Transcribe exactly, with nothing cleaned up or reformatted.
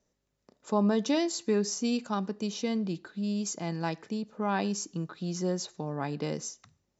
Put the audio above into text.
For mergers will see competition decrease and likely price increases for riders